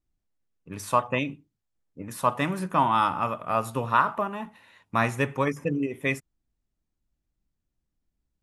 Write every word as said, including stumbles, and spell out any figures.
Ele só tem, ele só tem musicão, a- a- as do Rapa, né? Mas depois que ele fez